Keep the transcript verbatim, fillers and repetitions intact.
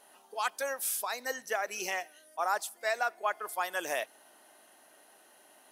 Quarter final जारी है और आज पहला क्वार्टर फाइनल है।